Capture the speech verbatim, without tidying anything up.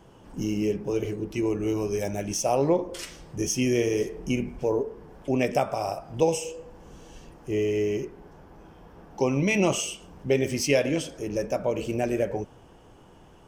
y el Poder Ejecutivo, luego de analizarlo, decide ir por una etapa dos, eh, con menos beneficiarios. La etapa original era con